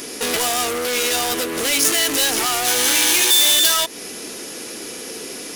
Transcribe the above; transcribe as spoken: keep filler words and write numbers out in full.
Worry all the place in the heart.